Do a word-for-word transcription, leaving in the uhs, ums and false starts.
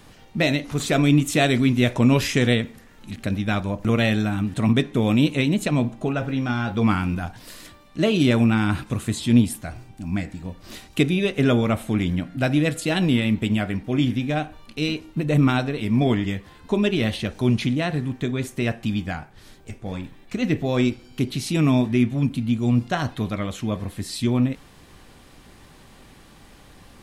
Bene, possiamo iniziare quindi a conoscere il candidato Lorella Trombettoni e iniziamo con la prima domanda. Lei è una professionista, un medico, che vive e lavora a Foligno. Da diversi anni è impegnata in politica ed è madre e moglie. Come riesce a conciliare tutte queste attività? E poi, crede poi che ci siano dei punti di contatto tra la sua professione